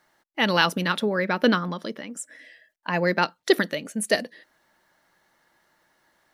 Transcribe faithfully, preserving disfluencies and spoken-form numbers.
and allows me not to worry about the non-lovely things. I worry about different things instead.